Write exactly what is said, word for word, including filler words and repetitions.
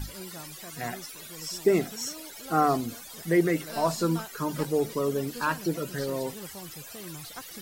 at Stance. Um, they make awesome, comfortable clothing, active apparel,